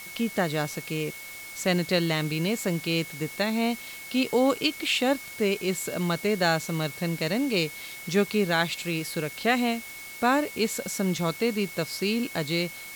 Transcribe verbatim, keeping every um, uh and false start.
ਕੀਤਾ ਜਾ ਸਕੇ। ਸੈਨੇਟਰ ਲੈਂਬੀ ਨੇ ਸੰਕੇਤ ਦਿੱਤਾ ਹੈ ਕਿ ਉਹ ਇੱਕ ਸ਼ਰਤ 'ਤੇ ਇਸ ਮਤੇ ਦਾ ਸਮਰਥਨ ਕਰਨਗੇ ਜੋ ਕਿ ਰਾਸ਼ਟਰੀ ਸੁਰੱਖਿਆ ਹੈ, ਪਰ ਇਸ ਸਮਝੌਤੇ ਦੀ ਤਫਸੀਲ ਅਜੇ